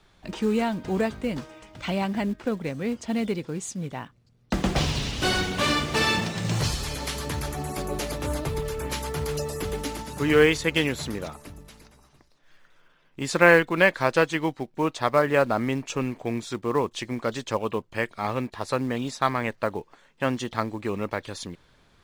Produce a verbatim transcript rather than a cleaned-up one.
교양, 오락 등 다양한 프로그램을 전해드리고 있습니다. 브이오에이 세계뉴스입니다. 이스라엘군의 가자지구 북부 자발리아 난민촌 공습으로 지금까지 적어도 백구십오 명이 사망했다고 현지 당국이 오늘 밝혔습니다.